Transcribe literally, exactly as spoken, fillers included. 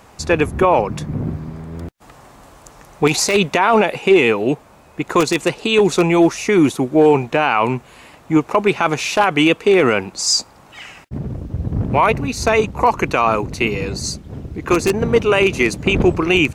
instead of God. We say down at heel because if the heels on your shoes were worn down, you would probably have a shabby appearance. Why do we say crocodile tears? Because in the Middle Ages people believed